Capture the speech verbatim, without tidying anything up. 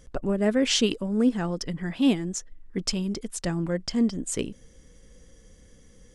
but whatever she only held in her hands retained its downward tendency.